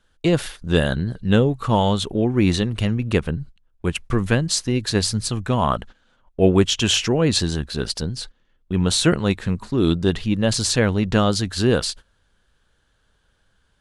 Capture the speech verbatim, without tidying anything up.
If, then, no cause or reason can be given which prevents the existence of God, or which destroys his existence, we must certainly conclude that he necessarily does exist.